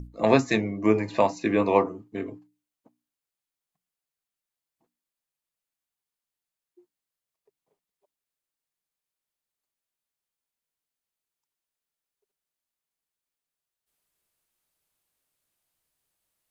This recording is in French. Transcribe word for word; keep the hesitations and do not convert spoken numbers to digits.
En vrai, c'était une bonne expérience, c'était bien drôle, mais bon.